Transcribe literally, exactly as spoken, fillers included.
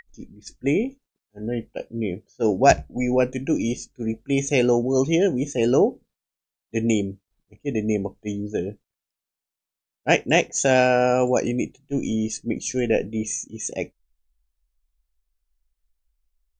click display, and then type name. So what we want to do is to replace hello world here with hello the name. Okay, the name of the user. Right, next uh what you need to do is make sure that this is act